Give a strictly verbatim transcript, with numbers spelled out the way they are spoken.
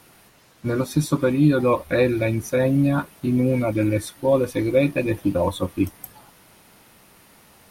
Nello stesso periodo ella insegna in una delle scuole segrete dei filosofi.